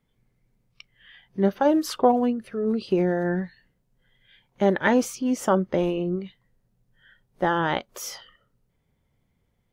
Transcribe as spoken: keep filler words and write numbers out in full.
And if I'm scrolling through here and I see something that